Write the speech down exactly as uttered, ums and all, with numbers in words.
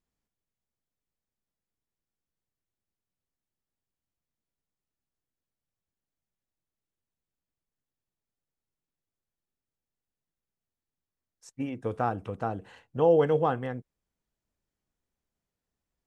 Sí, total, total. No, bueno, Juan, me,